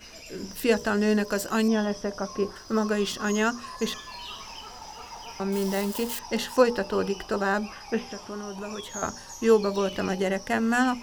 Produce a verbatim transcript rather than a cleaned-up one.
fiatal nőnek az anyja leszek, aki maga is anya, és mindenki, és folytatódik tovább, összefonódva, hogyha jóba voltam a gyerekemmel,